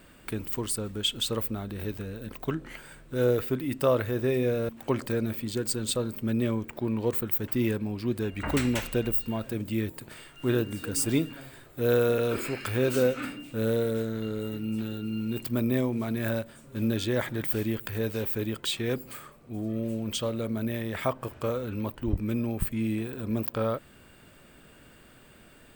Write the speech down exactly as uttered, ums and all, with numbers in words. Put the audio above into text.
كانت فرصة باش أشرفنا على هذا الكل. في الإطار هذايا قلت أنا في جلسة إن شاء الله نتمنى تكون غرفة الفتية موجودة بكل مختلف معتمديات ولاد القصرين. فوق هذا نتمنى معناها النجاح للفريق هذا، فريق شاب وإن شاء الله معناها يحقق المطلوب منه في منطقة